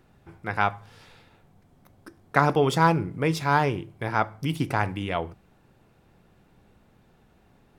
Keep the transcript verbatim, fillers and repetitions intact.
นะครับการโปรโมชั่นไม่ใช่นะครับวิธีการเดียว